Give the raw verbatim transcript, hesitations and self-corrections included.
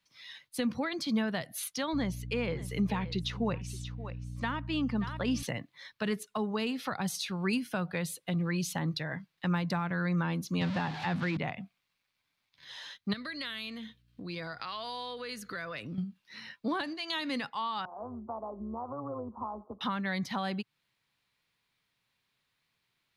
It's important to know that stillness is, in fact, a choice. It's not being complacent, but it's a way for us to refocus and recenter. And my daughter reminds me of that every day. Number nine, we are always growing. One thing I'm in awe of, but I've never really paused to ponder until I became